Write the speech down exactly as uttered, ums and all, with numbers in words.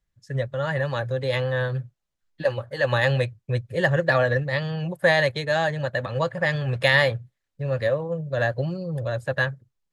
Sinh nhật của nó thì nó mời tôi đi ăn, ờ, ý là ý là mời ăn mì mì ý là hồi lúc đầu là định ăn buffet này kia cơ, nhưng mà tại bận quá cái phải ăn mì cay. Nhưng mà kiểu gọi là cũng gọi là sao ta,